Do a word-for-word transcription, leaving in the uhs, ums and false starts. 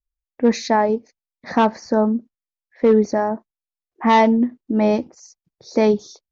Rwsiaidd, uchafswm, ffiwsia, mhen, mets, lleill.